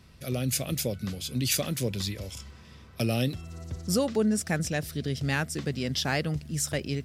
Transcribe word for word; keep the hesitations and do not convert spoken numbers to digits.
allein verantworten muss. Und ich verantworte sie auch allein. So Bundeskanzler Friedrich Merz über die Entscheidung, Israel